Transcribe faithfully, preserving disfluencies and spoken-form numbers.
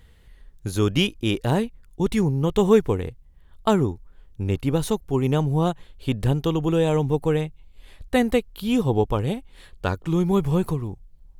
যদি এ.আই. অতি উন্নত হৈ পৰে আৰু নেতিবাচক পৰিণাম হোৱা সিদ্ধান্ত ল'বলৈ আৰম্ভ কৰে তেন্তে কি হ'ব পাৰে তাক লৈ মই ভয় কৰোঁ।